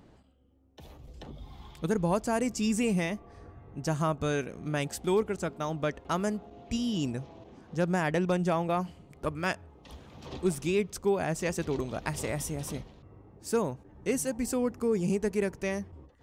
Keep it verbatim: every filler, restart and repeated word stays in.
उधर बहुत सारी चीज़ें हैं जहाँ पर मैं एक्सप्लोर कर सकता हूँ, बट अमन तीन जब मैं एडल्ट बन जाऊँगा तब मैं उस गेट्स को ऐसे ऐसे तोड़ूंगा, ऐसे ऐसे ऐसे। सो so, इस एपिसोड को यहीं तक ही रखते हैं।